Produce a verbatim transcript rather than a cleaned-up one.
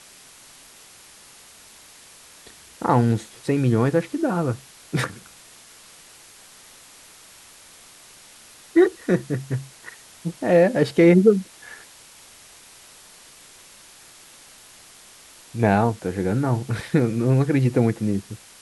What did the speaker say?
Ah, uns cem milhões acho que dava. É, acho que aí. Não, tô jogando não. Eu não acredito muito nisso.